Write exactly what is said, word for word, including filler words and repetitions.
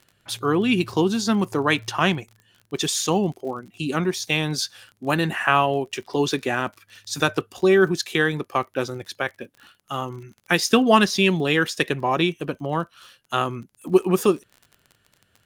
early, he closes them with the right timing, which is so important. He understands when and how to close a gap so that the player who's carrying the puck doesn't expect it. Um, I still want to see him layer stick and body a bit more. Um, with, with a,